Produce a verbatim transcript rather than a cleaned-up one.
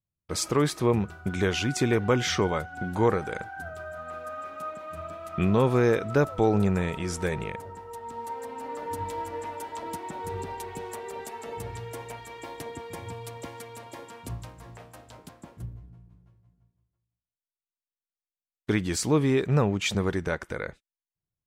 расстройством для жителя большого города. Новое дополненное издание. Предисловие научного редактора.